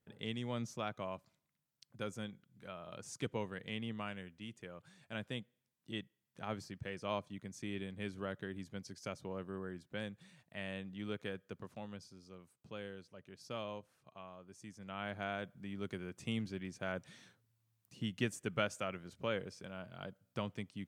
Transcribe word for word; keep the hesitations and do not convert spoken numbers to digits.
anyone slack off, doesn't uh, skip over any minor detail. And I think it obviously pays off. You can see it in his record. He's been successful everywhere he's been. And you look at the performances of players like yourself, uh, the season I had, you look at the teams that he's had, he gets the best out of his players. And I, I don't think you